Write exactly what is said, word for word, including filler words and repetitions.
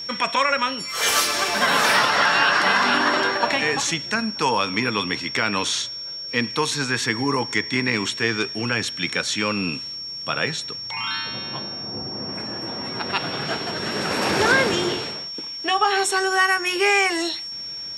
Un pastor alemán. Okay. Eh, si tanto admira a los mexicanos, entonces de seguro que tiene usted una explicación para esto. Dani, ¿no vas a saludar a Miguel?